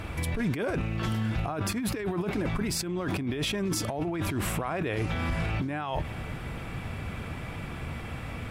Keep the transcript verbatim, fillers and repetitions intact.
It's pretty good. Uh, Tuesday, we're looking at pretty similar conditions all the way through Friday. Now,